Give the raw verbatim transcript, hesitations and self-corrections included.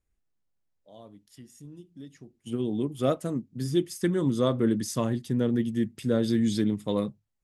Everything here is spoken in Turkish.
Abi kesinlikle çok güzel olur. Zaten biz hep istemiyor muyuz abi böyle bir sahil kenarında gidip plajda yüzelim falan.